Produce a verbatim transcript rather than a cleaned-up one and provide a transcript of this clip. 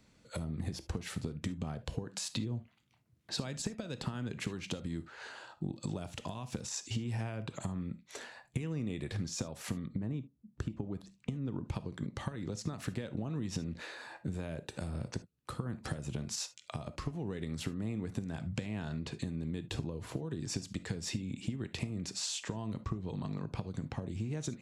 um, his push for the Dubai Ports deal. So I'd say by the time that George W. left office, he had um, alienated himself from many people within the Republican Party. Let's not forget one reason that uh, the current president's uh, approval ratings remain within that band in the mid to low forties is because he he retains strong approval among the Republican Party. He hasn't